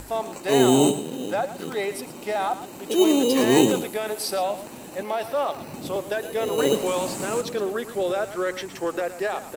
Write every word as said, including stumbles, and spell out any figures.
thumb down, that creates a gap between the tang of the gun itself and my thumb. So if that gun recoils, now it's going to recoil that direction toward that gap.